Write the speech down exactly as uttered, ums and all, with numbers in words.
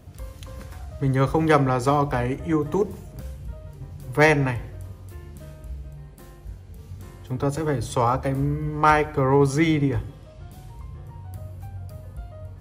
Mình nhớ không nhầm là do cái YouTube ven này. Chúng ta sẽ phải xóa cái micro G đi à?